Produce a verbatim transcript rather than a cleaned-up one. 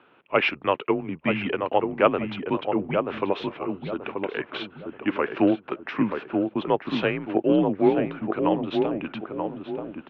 I should not only be an ungallant, but a weak philosopher, said Doctor X, if I thought that truth was not the same for all the world who can understand it.